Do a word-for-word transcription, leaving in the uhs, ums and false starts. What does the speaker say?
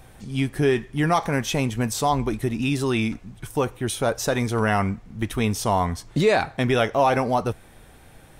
you could, you're not going to change mid-song, but you could easily flick your settings around between songs. Yeah. And be like, oh, I don't want the